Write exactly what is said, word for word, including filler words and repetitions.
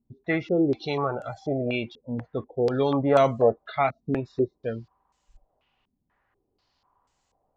The station became an affiliate of the Columbia Broadcasting System.